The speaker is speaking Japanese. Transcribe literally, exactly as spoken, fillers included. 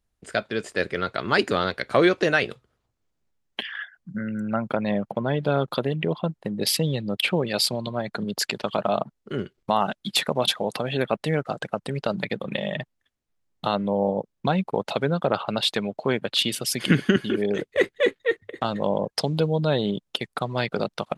使ってるって言ってたけど、なんかマイクはなんか買う予定ないの？うん、なんかね、こないだ家電量販店でせんえんの超安物マイク見つけたから、うん。まあ、一か八かお試しで買ってみるかって買ってみたんだけどね、あの、マイクを食べながら話しても声が小さすぎるっていう、あの、とんでもない欠陥マイクだったか